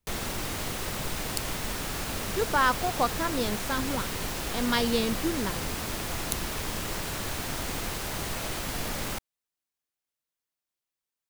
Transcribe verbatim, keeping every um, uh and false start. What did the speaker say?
Du baako kɔka mmiɛnsa ho a ɛma yɛn du nan.